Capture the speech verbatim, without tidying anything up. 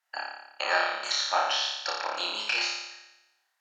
les fonts toponímiques